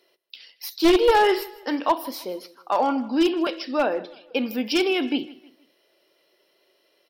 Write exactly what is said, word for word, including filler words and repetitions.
Studios and offices are on Greenwich Road in Virginia Beach.